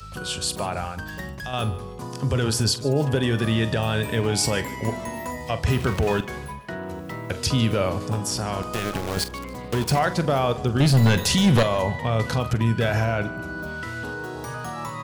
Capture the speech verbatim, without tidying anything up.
was just spot on. Um, but it was this old video that he had done. It was like a paperboard, a TiVo. That's how dated it was. But he talked about the reason that TiVo, a company that had